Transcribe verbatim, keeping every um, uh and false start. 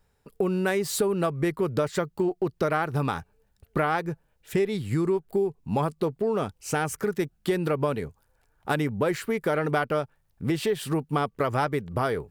उन्नाइस सौ नब्बेको दशकको उत्तरार्धमा प्राग फेरि युरोपको महत्त्वपूर्ण सांस्कृतिक केन्द्र बन्यो अनि वैश्विकरणबाट विशेष रूपमा प्रभावित भयो।